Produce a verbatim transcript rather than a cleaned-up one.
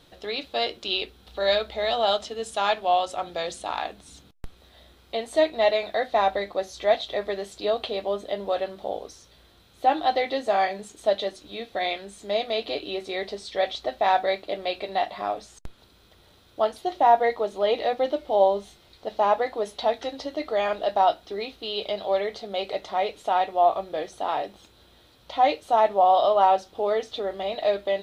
A three foot deep furrow parallel to the side walls on both sides. Insect netting or fabric was stretched over the steel cables and wooden poles. Some other designs, such as U-frames, may make it easier to stretch the fabric and make a net house. Once the fabric was laid over the poles, the fabric was tucked into the ground about three feet in order to make a tight sidewall on both sides. Tight sidewall allows pores to remain open